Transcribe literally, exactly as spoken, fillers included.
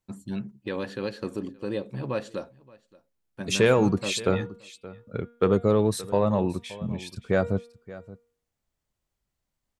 Sen yavaş yavaş hazırlıkları yapmaya başla. Benden Şey sana aldık işte. tavsiye. e, Bebek arabası falan aldık şimdi işte kıyafet.